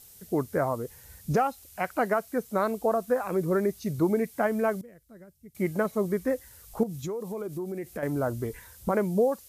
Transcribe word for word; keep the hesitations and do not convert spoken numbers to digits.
করতে হবে। জাস্ট একটা গাছকে স্নান করাতে আমি ধরে নিচ্ছি দু মিনিট টাইম লাগবে, একটা গাছকে কীটনাশক দিতে খুব জোর হলে দু মিনিট টাইম লাগবে। মানে মোট